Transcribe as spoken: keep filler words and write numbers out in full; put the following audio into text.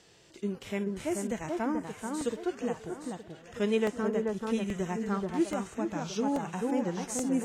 Une crème très hydratante sur toute la peau. Prenez le temps d'appliquer l'hydratant plusieurs fois par jour afin de maximiser